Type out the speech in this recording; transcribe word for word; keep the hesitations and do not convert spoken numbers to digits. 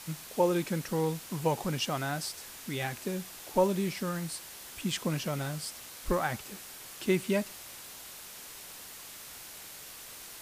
quality control واکنشان است reactive quality assurance پیش‌کنشان است proactive کیفیت